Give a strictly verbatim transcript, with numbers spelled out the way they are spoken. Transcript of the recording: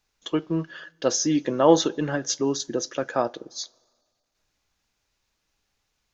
Drücken, dass sie genauso inhaltslos wie das Plakat ist.